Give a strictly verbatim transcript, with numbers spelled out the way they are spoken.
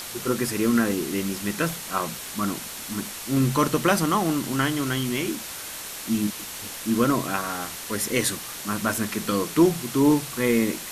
Yo creo que sería una de, de mis metas, a, bueno, un corto plazo, ¿no? Un, un año, un año y medio. Y, y bueno, ah, pues eso, más, más que todo. Tú, tú, ¿qué,